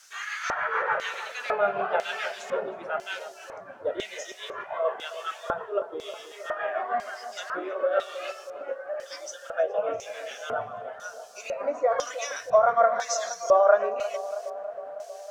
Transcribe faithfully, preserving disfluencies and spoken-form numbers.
Memang jangan untuk wisata. Jadi di sini uh, biar orang-orang itu lebih lebih aware, bisa berinteraksi dengan alam. Ini siapa? Orang-orang dua orang ini